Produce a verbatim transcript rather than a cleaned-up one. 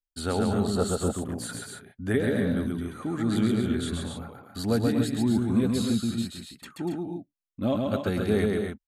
Заум заступницы. Дрянь люди, хуже зверя лесного. Злодействуют нет сытости. Тьфу. Но, отойдя